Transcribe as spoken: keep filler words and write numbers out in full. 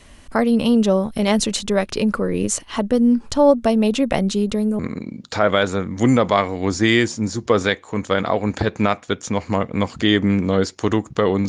Guardian Angel, in answer to direct inquiries, had been told by Major Benji during the... Teilweise wunderbare Rosés, ein super Sektgrundwein, auch ein Pet Nut wird es noch, mal, noch geben, neues Produkt bei uns.